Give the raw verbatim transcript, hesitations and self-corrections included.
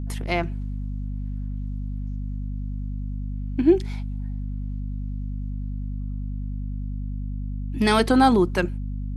Äh. Uhum. Não, eu tô na luta.